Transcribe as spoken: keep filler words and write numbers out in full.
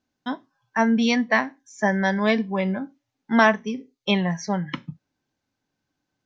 Ambienta San Manuel Bueno, mártir en la zona.